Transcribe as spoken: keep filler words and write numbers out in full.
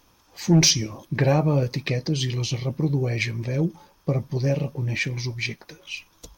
Funció: grava etiquetes i les reprodueix en veu per a poder reconèixer els objectes.